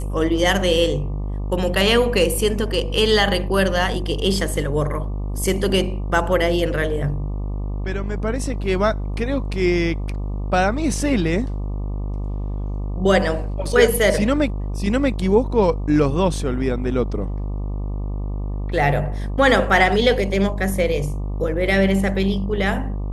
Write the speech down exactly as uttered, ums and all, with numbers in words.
olvidar de él. Como que hay algo que siento que él la recuerda y que ella se lo borró. Siento que va por ahí en realidad. Pero me parece que va, creo que para mí es él, ¿eh? Bueno, o puede sea, ser. Si no me, si no me equivoco, los dos se olvidan del otro. Claro. Bueno, para mí lo que tenemos que hacer es volver a ver esa película